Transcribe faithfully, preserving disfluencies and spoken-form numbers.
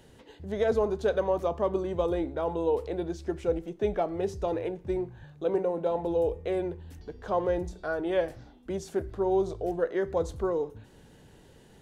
If you guys want to check them out, I'll probably leave a link down below in the description. If you think I missed on anything, let me know down below in the comments. And yeah, Beats Fit Pros over AirPods Pro.